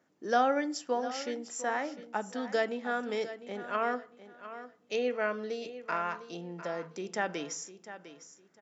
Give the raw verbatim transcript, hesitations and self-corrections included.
Lawrence Wong Shin Sai, Abdul Ghani Hamid, and R. A. Ramli are in the database.